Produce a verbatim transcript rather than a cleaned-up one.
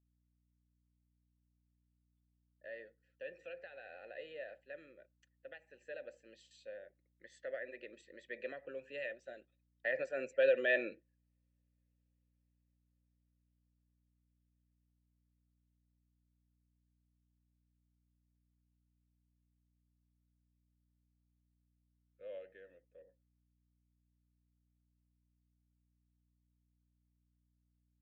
ايوه. طب انت اتفرجت على على اي افلام تبع السلسله، بس مش مش تبع اند جيم، مش مش بيتجمعوا كلهم فيها، يعني مثلا حاجات مثلا سبايدر مان. اه جامد طبعا.